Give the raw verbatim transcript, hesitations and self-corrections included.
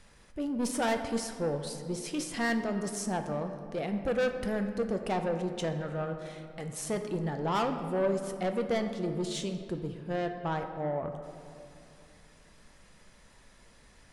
Being beside his horse, with his hand on the saddle, the emperor turned to the cavalry general and said in a loud voice, evidently wishing to be heard by all,